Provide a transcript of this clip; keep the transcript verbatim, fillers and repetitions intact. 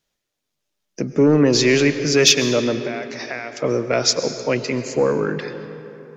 The boom is usually positioned on the back half of the vessel, pointing forward.